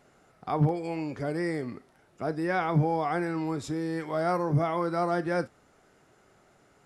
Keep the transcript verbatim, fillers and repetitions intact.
عفو كريم قد يعفو عن المسيء ويرفع درجته